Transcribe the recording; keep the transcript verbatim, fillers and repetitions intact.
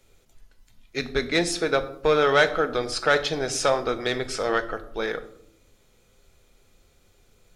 It begins with a puller record on scratching a sound that mimics a record player.